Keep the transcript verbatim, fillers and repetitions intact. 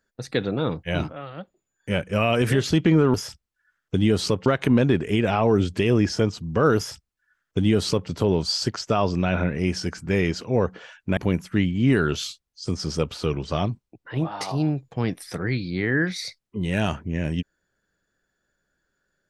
That's good to know. Yeah. Uh, yeah. Uh, if you're sleeping the then you have slept recommended eight hours daily since birth, then you have slept a total of six thousand nine hundred eighty-six days, or nine point three years since this episode was on. nineteen point three years? Yeah, yeah. You...